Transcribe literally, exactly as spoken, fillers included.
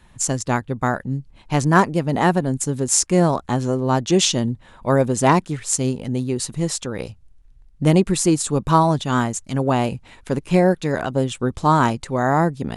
says Doctor Barton, has not given evidence of his skill as a logician or of his accuracy in the use of history. Then he proceeds to apologize, in a way, for the character of his reply to our argument.